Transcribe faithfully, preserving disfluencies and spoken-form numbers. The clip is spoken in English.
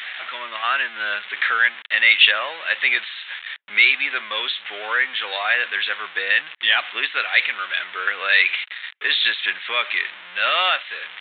going on in the, the current N H L. I think it's maybe the most boring July that there's ever been. Yep. At least that I can remember. Like, it's just been fucking nothing.